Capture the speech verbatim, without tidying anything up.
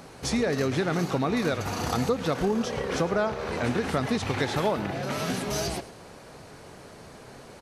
Sia lleugerament com a líder, amb dotze punts sobre Enric Francisco, que és segon.